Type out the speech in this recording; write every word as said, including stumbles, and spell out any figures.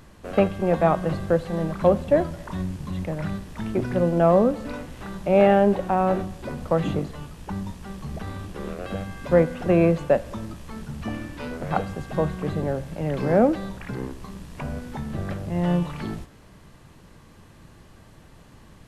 Thinking about this person in the poster. She's got a cute little nose, and um, of course she's very pleased that perhaps this poster's in her in her room. And